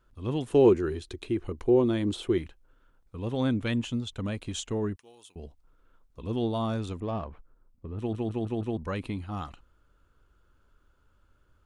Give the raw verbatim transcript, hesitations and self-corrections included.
the little forgeries to keep her poor name sweet, the little inventions to make his story plausible, the little lies of love, the little, little, little, little breaking heart.